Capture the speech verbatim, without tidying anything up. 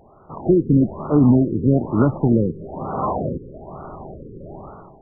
Teken het één nul voor Westerlo.